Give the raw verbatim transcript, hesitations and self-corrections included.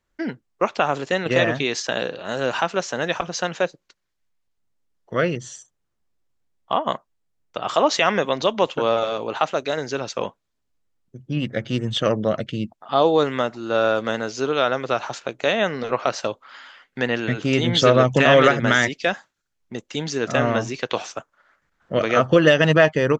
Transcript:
مم. رحت حفلتين ياه. لكايروكي الس... حفلة السنة دي وحفلة السنة اللي فاتت. كويس. اه. طيب خلاص يا عم، يبقى نظبط و... والحفلة الجاية ننزلها سوا. اكيد اكيد ان شاء الله اكيد. أول ما ال... ما ينزلوا الإعلان بتاع الحفلة الجاية نروحها سوا. من اكيد ان التيمز شاء اللي الله هكون اول بتعمل واحد معاك. المزيكا، من التيمز اللي بتعمل اه. مزيكا تحفة بجد. كل اغاني بقى كايروكي